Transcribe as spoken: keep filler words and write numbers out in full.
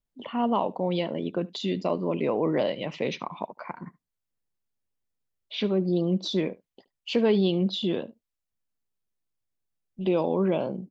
她老公演了一个剧叫做《留人》，也非常好看，是个英剧，是个英剧，《留人》